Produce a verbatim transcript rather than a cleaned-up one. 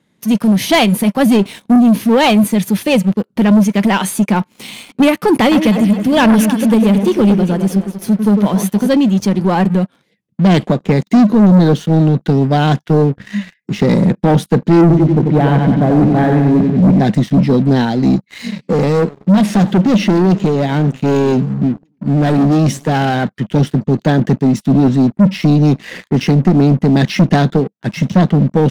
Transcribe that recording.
di conoscenza, è quasi un influencer su Facebook per la musica classica. Mi raccontavi che addirittura hanno scritto degli articoli basati su, sul tuo post. Cosa mi dici a riguardo? Beh, qualche articolo me lo sono trovato, cioè post presi, copiati, pubblicati sui giornali. Eh, mi ha fatto piacere che anche una rivista piuttosto importante per gli studiosi di Puccini recentemente mi ha citato, ha citato un post